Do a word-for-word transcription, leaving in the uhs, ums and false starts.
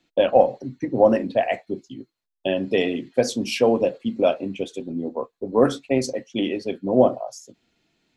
uh, or people want to interact with you. And the questions show that people are interested in your work. The worst case actually is if no one asks them.